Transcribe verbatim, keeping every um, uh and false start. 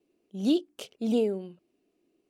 Liek Lium.